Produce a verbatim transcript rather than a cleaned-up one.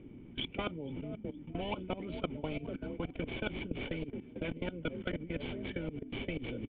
struggled more noticeably with consistency than in the previous two seasons.